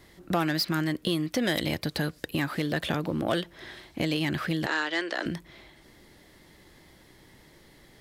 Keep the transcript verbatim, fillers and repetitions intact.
Barnombudsmannen inte möjlighet att ta upp enskilda klagomål eller enskilda ärenden.